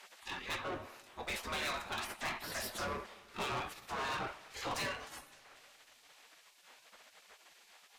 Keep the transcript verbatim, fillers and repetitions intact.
who will be familiar with what a thank system of uh, filled in